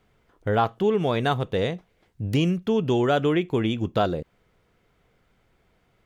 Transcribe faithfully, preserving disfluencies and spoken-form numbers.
ৰাতুল মইনাহঁতে দিনটো দৌৰাদৌৰি কৰি গোটালে